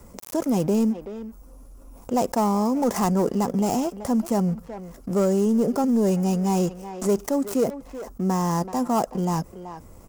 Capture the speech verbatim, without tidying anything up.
suốt ngày đêm. Lại có một Hà Nội lặng lẽ, thâm trầm, với những con người ngày ngày dệt câu chuyện mà ta gọi là